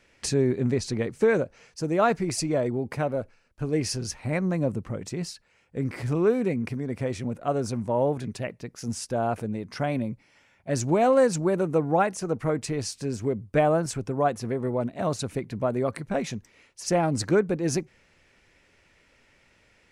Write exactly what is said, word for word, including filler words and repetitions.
to investigate further. So the I P C A will cover police's handling of the protests, including communication with others involved in tactics and staff and their training, as well as whether the rights of the protesters were balanced with the rights of everyone else affected by the occupation. Sounds good, but is it?